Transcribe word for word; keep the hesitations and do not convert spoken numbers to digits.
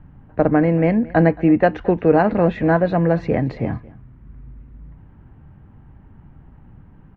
permanentment en activitats culturals relacionades amb la ciència.